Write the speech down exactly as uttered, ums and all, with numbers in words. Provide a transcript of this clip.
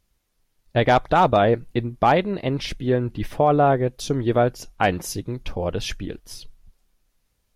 Er gab dabei in beiden Endspielen die Vorlage zum jeweils einzigen Tor des Spiels.